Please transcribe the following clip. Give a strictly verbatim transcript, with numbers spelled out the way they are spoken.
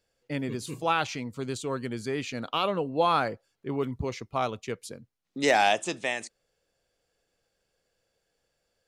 and it is flashing for this organization. I don't know why they wouldn't push a pile of chips in. Yeah, it's advanced.